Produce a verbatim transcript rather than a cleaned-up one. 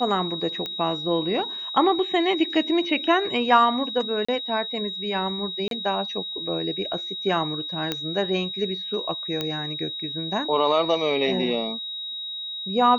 falan burada çok fazla oluyor. Ama bu sene dikkatimi çeken e, yağmur da böyle tertemiz bir yağmur değil. Daha çok böyle bir asit yağmuru tarzında renkli bir su akıyor yani gökyüzünden. Oralarda mı öyleydi Ee, ya? Ya